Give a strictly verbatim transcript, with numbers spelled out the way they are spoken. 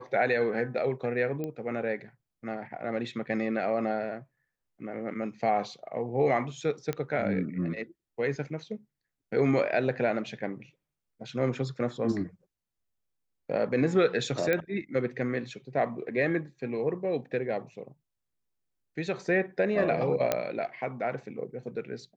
ضغط عالي قوي، هيبدا اول قرار ياخده طب انا راجع، انا انا ماليش مكان هنا، او انا انا ما ينفعش، او هو ما عندوش ثقه ك... مم. يعني كويسه في نفسه، فيقوم قال لك لا انا مش هكمل، عشان هو مش واثق في نفسه اصلا. مم. فبالنسبه للشخصيات آه. دي ما بتكملش، بتتعب جامد في الغربه وبترجع بسرعه. في شخصيات تانية لا، هو اه لا حد عارف اللي هو بياخد الريسك